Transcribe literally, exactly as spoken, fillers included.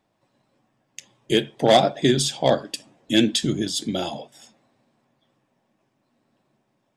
It brought his heart into his mouth.